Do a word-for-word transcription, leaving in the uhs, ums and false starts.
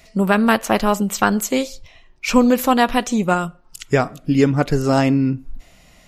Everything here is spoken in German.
November zwanzig zwanzig schon mit von der Partie war. Ja, Liam hatte seinen